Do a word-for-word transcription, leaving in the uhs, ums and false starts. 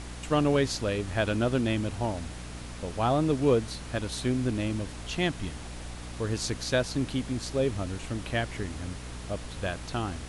Each runaway slave had another name at home, but while in the woods had assumed the name of Champion for his success in keeping slave hunters from capturing him up to that time.